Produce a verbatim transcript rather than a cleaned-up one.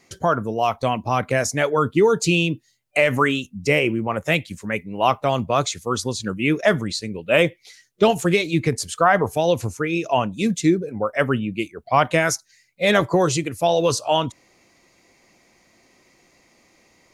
part of the Locked On Podcast Network, your team every day. We want to thank you for making Locked On Bucks your first listen or view every single day. Don't forget you can subscribe or follow for free on YouTube and wherever you get your podcast. And of course, you can follow us on